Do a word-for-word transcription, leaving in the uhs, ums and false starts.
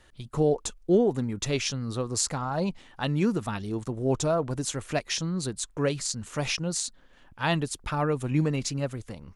He caught all the mutations of the sky, and knew the value of the water with its reflections, its grace and freshness, and its power of illuminating everything.